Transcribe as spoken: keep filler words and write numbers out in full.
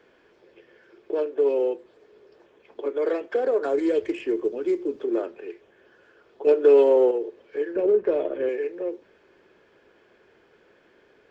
Cuando, cuando arrancaron había, qué sé yo, como diez postulantes. Cuando en una vuelta, eh, no,